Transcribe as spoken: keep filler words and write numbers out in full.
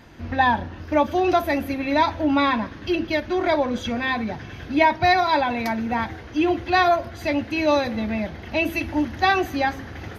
Profunda sensibilidad humana, inquietud revolucionaria y apego a la legalidad y un claro sentido del deber. En circunstancias